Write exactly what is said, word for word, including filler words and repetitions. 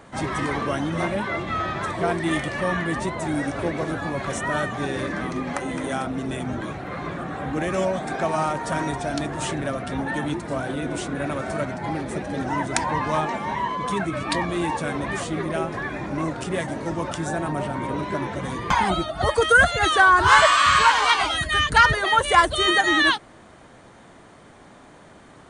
cyitiriwe Rwanyintare kandi igikombe cyitiriwe ibikorwa byo kubaka stade ya Minembwe. Ubwo rero tukaba cyane cyane dushimira abakinnyi byo bitwaye, dushimira n'abaturage dukomeye gufatanya muri izo bikorwa. Ikindi gikomeye cyane dushimira ni kiriya gikorwa kizana amajambere muri kano karere. Uko turashye cyane kandi uyu munsi yatsinze bibiri